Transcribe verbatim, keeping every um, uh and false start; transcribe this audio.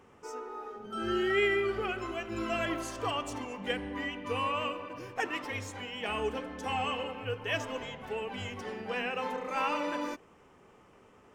Even when life starts to get me down and they chase me out of town, there's no need for me to wear a frown.